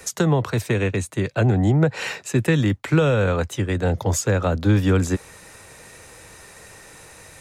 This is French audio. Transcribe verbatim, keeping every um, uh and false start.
Modestement préféré rester anonyme, c'était les pleurs tirés d'un concert à deux viols et